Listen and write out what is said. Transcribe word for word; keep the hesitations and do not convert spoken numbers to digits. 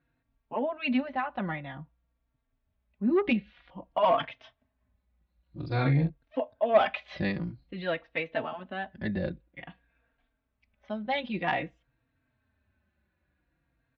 What would we do without them right now? We would be fucked. What was that again? Fucked. Damn. Did you like space that one with that? I did. Yeah. So thank you guys.